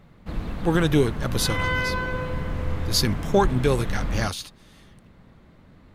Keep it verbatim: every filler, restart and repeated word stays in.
We're going to do an episode on this. This important bill that got passed